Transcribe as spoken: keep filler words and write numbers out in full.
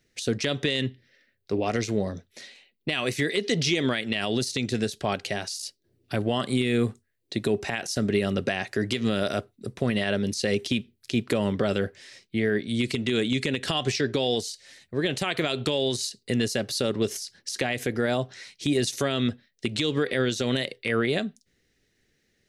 So jump in. The water's warm. Now, if you're at the gym right now listening to this podcast, I want you to go pat somebody on the back or give them a, a point at them and say, keep keep going, brother. You're you can do it. You can accomplish your goals. We're going to talk about goals in this episode with Sky Figueroa. He is from the Gilbert, Arizona area.